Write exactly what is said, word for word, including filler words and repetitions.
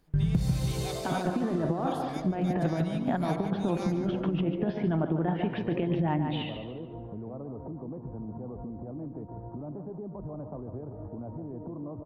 A partir de llavors va intervenir en alguns dels millors projectes cinematogràfics d'aquells anys. En lugar de los cinco meses anunciados inicialmente, durante ese tiempo se van a establecer una serie de turnos